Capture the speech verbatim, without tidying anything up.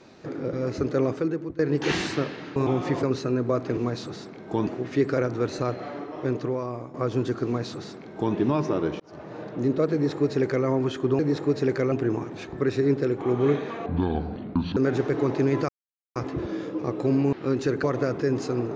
Suntem la fel de puternică și să vom fi fel să ne batem mai sus Con- cu fiecare adversar pentru a ajunge cât mai sus. Continuați, Areș. Din toate discuțiile care le-am avut și cu domnul, discuțiile care le-am primar și cu președintele clubului, da, se merge pe continuitate. Acum încerc foarte atent să